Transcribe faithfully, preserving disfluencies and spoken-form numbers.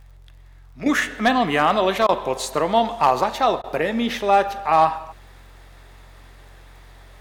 Muž menom Ján ležal pod stromom a začal premýšľať a